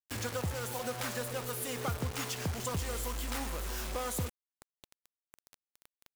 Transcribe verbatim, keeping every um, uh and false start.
Je te fais un son de plus, j'espère que c'est pas trop kitsch. Pour changer un son qui move, pas un son